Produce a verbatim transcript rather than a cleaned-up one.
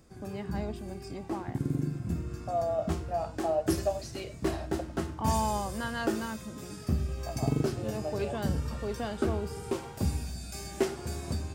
虎年还有什么计划呀？呃，那呃吃东西。哦，那那那肯定，就是回转回转寿司。